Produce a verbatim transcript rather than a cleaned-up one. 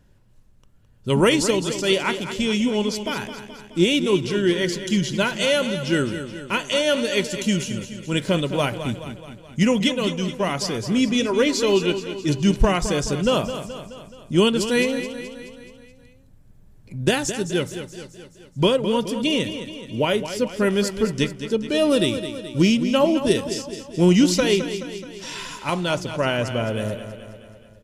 The race soldiers say, I can kill you on the spot. It ain't no jury execution. I am the jury. I am the executioner when it comes to black people. You don't get no due process. Me being a race soldier is due process enough. You understand? That's the difference. But once again, white supremacist predictability. We know this. When you say, I'm not surprised by that.